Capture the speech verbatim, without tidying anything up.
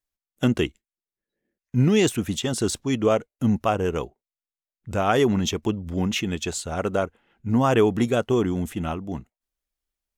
Întâi, nu e suficient să spui doar îmi pare rău. Da, e un început bun și necesar, dar nu are obligatoriu un final bun.